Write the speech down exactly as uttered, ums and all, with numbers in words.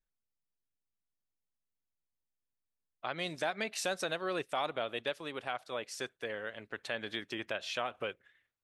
I mean, that makes sense. I never really thought about it. They definitely would have to like sit there and pretend to do to get that shot, but